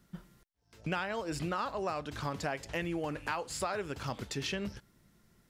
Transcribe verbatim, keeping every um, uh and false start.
Niall is not allowed to contact anyone outside of the competition,